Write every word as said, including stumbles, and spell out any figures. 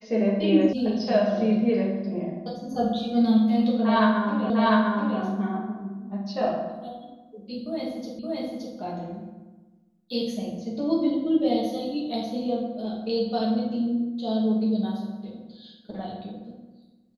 ऐसे रहती है, जी अच्छा सीधी रहती है। जैसे सब्जी बनाते हैं तो हाँ कढ़ाई हाँ में हाँ वैसे हाँ हाँ हाँ हाँ, अच्छा। रोटी को ऐसे चिपका देना एक साइड से, तो वो बिल्कुल वैसा ही ऐसे ही आप अ, एक बार में तीन चार रोटी बना सकते हो कढ़ाई के ऊपर।